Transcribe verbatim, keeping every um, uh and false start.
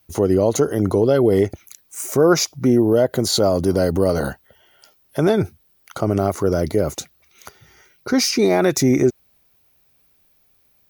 before the altar and go thy way. First be reconciled to thy brother, and then come and offer thy gift. Christianity is